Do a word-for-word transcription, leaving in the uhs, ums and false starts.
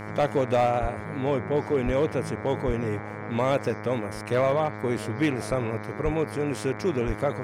Tako da moj pokojni otac i pokojni mate Tomas Kelava, koji su bili sa mnom na toj promociji, oni su se čudili kako